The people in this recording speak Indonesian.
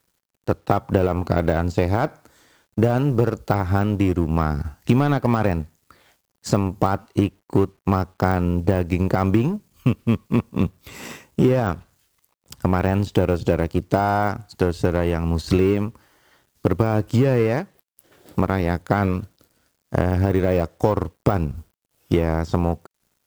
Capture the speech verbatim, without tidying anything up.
tetap dalam keadaan sehat, dan bertahan di rumah. Gimana kemarin? Sempat ikut makan daging kambing? Ya, kemarin saudara-saudara kita, saudara-saudara yang muslim, berbahagia ya, merayakan eh, Hari Raya Korban. Ya, semoga